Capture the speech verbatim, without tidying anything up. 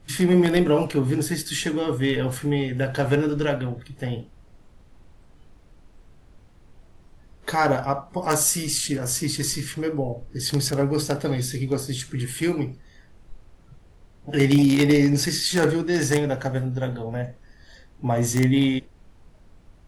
O filme me lembra um que eu vi, não sei se tu chegou a ver, é o filme da Caverna do Dragão que tem. Cara, a- assiste, assiste, esse filme é bom. Esse filme você vai gostar também. Você que gosta desse tipo de filme, ele, ele, não sei se você já viu o desenho da Caverna do Dragão, né? Mas ele